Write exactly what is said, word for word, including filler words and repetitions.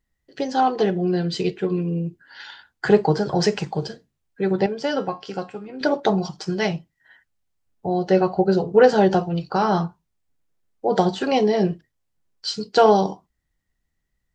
필리핀 사람들이 먹는 음식이 좀 그랬거든? 어색했거든? 그리고 냄새도 맡기가 좀 힘들었던 것 같은데, 어, 내가 거기서 오래 살다 보니까, 어, 나중에는 진짜